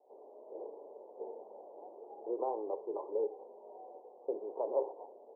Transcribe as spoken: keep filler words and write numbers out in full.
Rimane noch die noch lebt, finden Sie es dann echt.